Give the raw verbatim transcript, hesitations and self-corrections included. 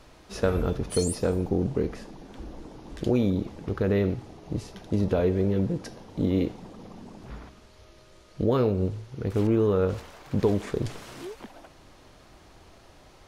seven out of twenty-seven gold bricks. Wee, look at him. He's, he's diving a bit. Yeah. Wow, like a real uh, dolphin.